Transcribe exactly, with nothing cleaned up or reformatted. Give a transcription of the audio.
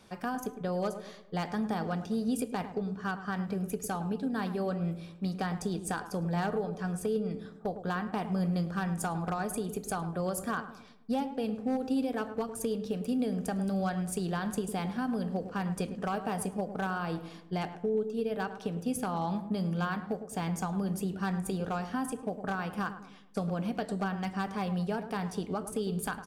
เก้าสิบโดสและตั้งแต่วันที่ยี่สิบแปดกุมภาพันธ์ถึงสิบสองมิถุนายนมีการฉีดสะสมแล้วรวมทั้งสิ้น หกล้านแปดหมื่นหนึ่งพันสองร้อยสี่สิบสอง โดสค่ะแยกเป็นผู้ที่ได้รับวัคซีนเข็มที่หนึ่งจำนวน สี่ล้านสี่แสนห้าหมื่นหกพันเจ็ดร้อยแปดสิบหก รายและผู้ที่ได้รับเข็มที่สอง หนึ่งล้านหกแสนสองหมื่นสี่พันสี่ร้อยห้าสิบหก รายค่ะส่งผลให้ปัจจุบันนะคะไทยมียอดการฉีดวัคซีนสะ